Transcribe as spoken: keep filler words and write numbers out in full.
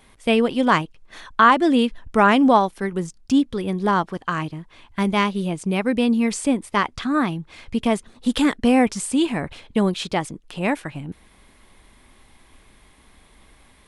Say what you like. I believe Brian Walford was deeply in love with Ida, and that he has never been here since that time, because he can't bear to see her, knowing she doesn't care for him.